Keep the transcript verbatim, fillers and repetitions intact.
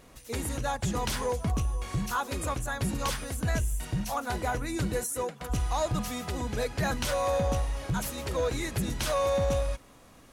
Is it that you're broke? Having tough times in your business? On a Gary you dey soap. All the people make them know. Asiko eat it oh.